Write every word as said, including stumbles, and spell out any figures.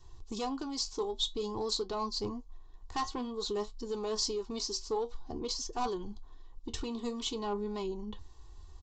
The younger Miss Thorpe being also dancing, Catherine was left to the mercy of Missus Thorpe and Missus Allen, between whom she now remained.